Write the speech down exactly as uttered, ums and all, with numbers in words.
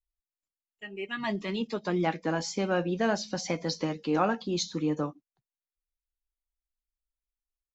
També va mantenir tot al llarg de la seva vida les facetes d'arqueòleg i historiador.